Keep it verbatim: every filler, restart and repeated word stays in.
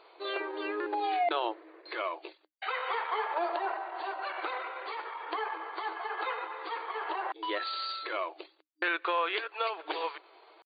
No, go. Yes, go. Tylko jedno w głowie.